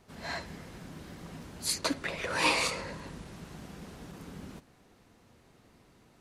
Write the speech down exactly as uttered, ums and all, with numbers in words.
S'il te plaît, Louise.